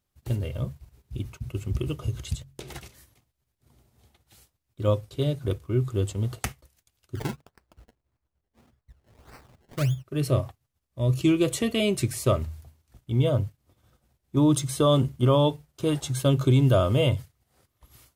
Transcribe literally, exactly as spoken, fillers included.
텐데요. 이쪽도 좀 뾰족하게 그리자. 이렇게 그래프를 그려주면 되겠다. 그죠? 네, 그래서 어, 기울기가 최대인 직선이면 요 직선 이렇게 직선 그린 다음에